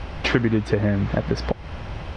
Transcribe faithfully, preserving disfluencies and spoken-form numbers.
attributed to him at this point.